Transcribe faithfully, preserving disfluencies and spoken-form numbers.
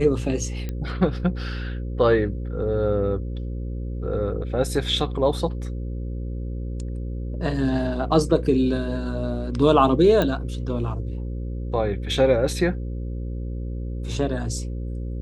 ايوه في اسيا. طيب آه، آه، في آسيا، في الشرق الأوسط. آه، قصدك ال- الدول العربية؟ لا مش الدول العربية. طيب في شرق آسيا. في شرق آسيا.